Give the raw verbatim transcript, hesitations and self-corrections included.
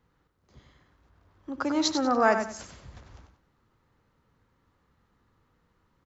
ну конечно наладиться